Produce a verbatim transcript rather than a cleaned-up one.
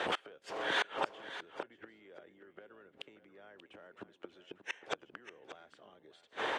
April fifth. Hutchins, the thirty-three-year veteran of K B I, retired from his position at the Bureau last August.